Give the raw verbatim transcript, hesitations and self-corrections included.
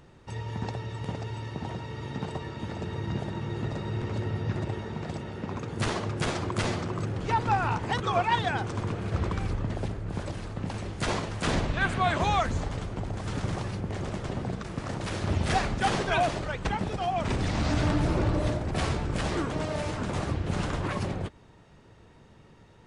يلا هدوا ورايا. There's my horse. Yeah, jump to the horse, Frank. Jump to the horse.